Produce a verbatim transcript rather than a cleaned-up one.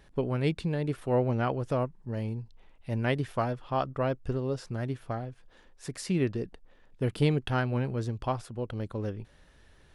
But when eighteen ninety-four went out without rain, and ninety-five, hot, dry, pitiless ninety-five, succeeded it, there came a time when it was impossible to make a living.